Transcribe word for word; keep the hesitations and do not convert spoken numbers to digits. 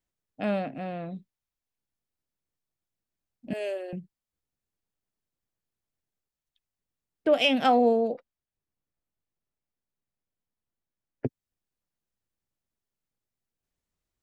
อืมอืมอืมตัวเองเอา